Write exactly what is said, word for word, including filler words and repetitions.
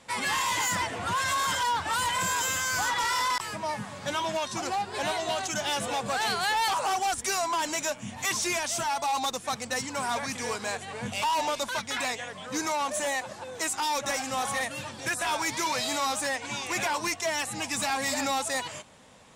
Come on, and I'm gonna want you to, and I'm gonna want you to ask my question. Oh, what's good, my nigga? It's She Ass Tribe all motherfucking day. You know how we do it, man. All motherfucking day. You know what I'm saying? It's all day. You know what I'm saying? This how we do it. You know what I'm saying? We got weak ass niggas out here. You know what I'm saying?